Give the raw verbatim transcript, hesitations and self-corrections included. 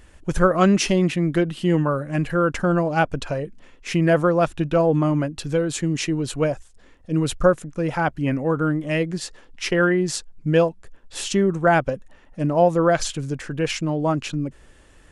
With her unchanging good humor and her eternal appetite, she never left a dull moment to those whom she was with, and was perfectly happy in ordering eggs, cherries, milk, stewed rabbit, and all the rest of the traditional lunch in the